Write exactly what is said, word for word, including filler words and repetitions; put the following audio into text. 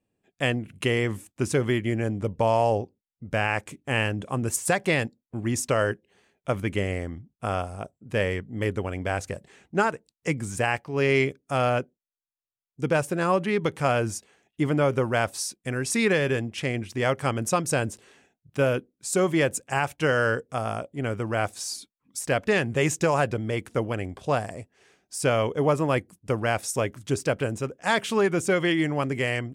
and gave the Soviet Union the ball back. And on the second restart of the game, uh, they made the winning basket. Not exactly uh, the best analogy, because even though the refs interceded and changed the outcome in some sense, the Soviets, after uh, you know the refs stepped in, they still had to make the winning play. So it wasn't like the refs like just stepped in and said, actually, the Soviet Union won the game.